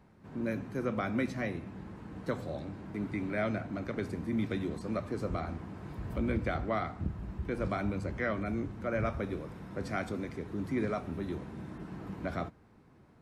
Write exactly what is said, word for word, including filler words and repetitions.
ในเทศบาลไม่ใช่เจ้าของจริงๆแล้วเนี่ยมันก็เป็นสิ่งที่มีประโยชน์สำหรับเทศบาลเพราะเนื่องจากว่าเทศบาลเมืองสระแก้วนั้นก็ได้รับประโยชน์ประชาชนในเขตพื้นที่ได้รับผลประโยชน์นะครับ